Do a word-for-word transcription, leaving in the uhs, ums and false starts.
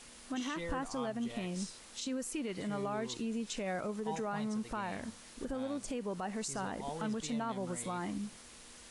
When half past eleven came, she was seated in a large easy chair over the drawing-room fire, with a little table by her side on which a novel was lying.